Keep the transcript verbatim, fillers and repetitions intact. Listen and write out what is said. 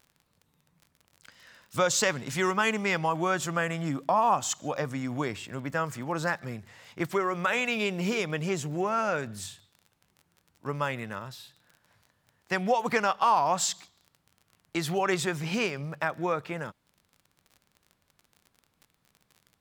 Verse seven, if you remain in me and my words remain in you, ask whatever you wish and it will be done for you. What does that mean? If we're remaining in him and his words remain in us, then what we're going to ask is what is of him at work in us.